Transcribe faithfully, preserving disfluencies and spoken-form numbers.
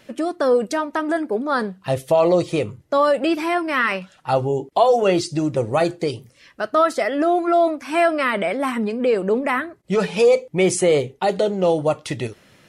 Chúa từ trong tâm linh của mình. I follow him. Tôi đi theo Ngài. I will always do the right thing. Và tôi sẽ luôn luôn theo Ngài để làm những điều đúng đắn. Your head may say, I don't know what to do.